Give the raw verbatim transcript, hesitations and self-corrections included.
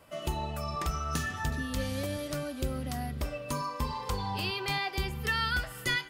Quiero llorar y me destroza